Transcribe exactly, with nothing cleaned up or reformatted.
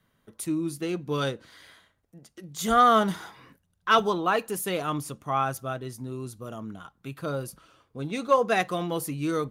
Tuesday, but John, I would like to say I'm surprised by this news, but I'm not, because when you go back almost a year ago,